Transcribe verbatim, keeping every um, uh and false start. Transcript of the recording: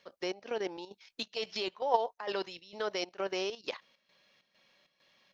dentro de mí y que llegó a lo divino dentro de ella.